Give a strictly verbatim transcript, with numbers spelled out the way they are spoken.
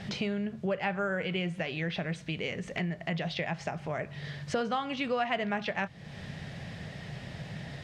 tune whatever it is that your shutter speed is and adjust your f-stop for it. So as long as you go ahead and match your f